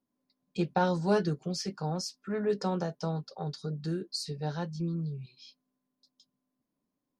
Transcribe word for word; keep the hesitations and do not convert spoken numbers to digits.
Et par voie de conséquence, plus le temps d'attente entre deux se verra diminuer.